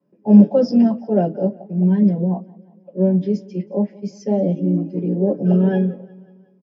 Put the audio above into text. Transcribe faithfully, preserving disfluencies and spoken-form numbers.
umukozi umwe wakoraga ku mwanya wa Logistic Officer yahinduriwe umwanya